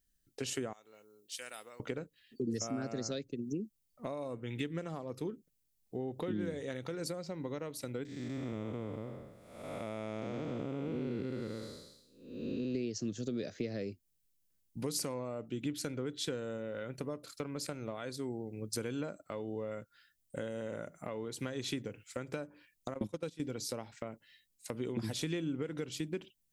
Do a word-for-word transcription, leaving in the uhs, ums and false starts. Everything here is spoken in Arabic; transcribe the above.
تشوي على الشارع بقى وكده. اللي ف اسمها تريسايكل دي. اه بنجيب منها على طول، وكل مم. يعني كل اسبوع مثلا بجرب سندوتش. ليه سندوتشاته بيبقى فيها ايه؟ بص هو بيجيب سندوتش، آه، انت بقى بتختار مثلا لو عايزه موتزاريلا او آه، او اسمها ايه شيدر. فانت انا باخدها شيدر الصراحه، ف فبيقوم حاشيلي البرجر شيدر